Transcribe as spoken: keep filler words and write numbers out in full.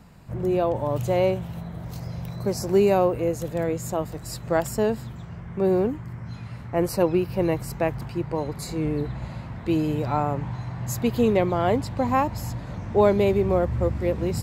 Leo all day. Of course, Leo is a very self-expressive moon, and so we can expect people to be um, speaking their minds, perhaps, or maybe more appropriately,